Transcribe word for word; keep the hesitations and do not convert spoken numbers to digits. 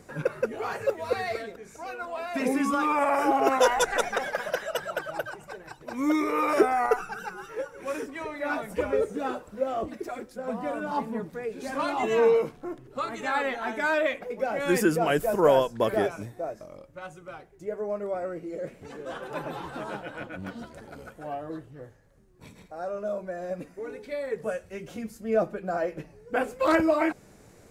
Run away! Run away! This is like... What is going on, guys? No, no. You touched no, get it off in your face. Get Hug it out. Hug it out. I got it. I got it. This is guys, my guys, throw guys, up bucket. Guys, guys. Uh, Pass it back. Do you ever wonder why we're here? Why are we here? I don't know, man. For the kids. But it keeps me up at night. That's my life.